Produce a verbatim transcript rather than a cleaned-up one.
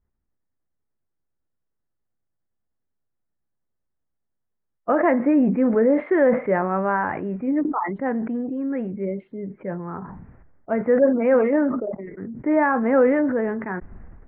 我感觉已经不是涉嫌了吧，已经是板上钉钉的一件事情了。我觉得没有任何人，对呀，没有任何人敢